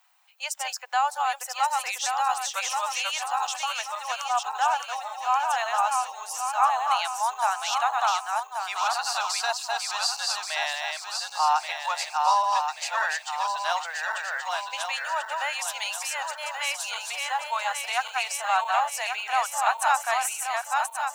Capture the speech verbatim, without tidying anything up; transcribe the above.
Iespējams, ka daudz no jums ir lasījuši stāstu par šo vīru, kurš pameta ļoti labu darbu un pārcēlās uz Kalniem, Montānas štatā. He was a successful businessman uh, and was involved in the church. He was an elder church. Viņš bija ļoti veiksmīgs uzņēmējs un viņš darbojās arī aktīvi savā draudzē, bija draudzes vecākais.